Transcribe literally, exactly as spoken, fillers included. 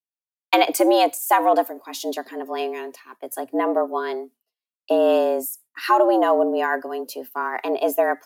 And it, to me, it's several different questions you're kind of laying on top. It's like, number one is, how do we know when we are going too far? And is there a